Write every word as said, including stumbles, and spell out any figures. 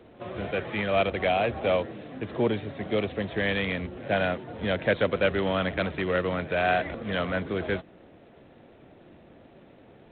since I've seen a lot of the guys. So it's cool to just to go to spring training and kind of, you know, catch up with everyone and kind of see where everyone's at, you know, mentally, physically.